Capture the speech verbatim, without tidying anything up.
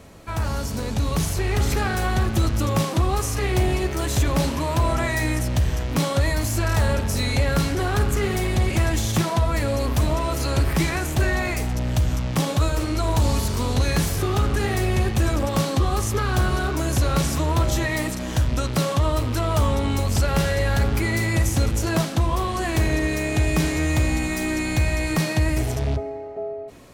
Знайду свій шлях до того світла, що горить в моїм серці. Є надія, що його захистить. Повернусь, коли судити голос нами зазвучить. До того дому, за який серце болить.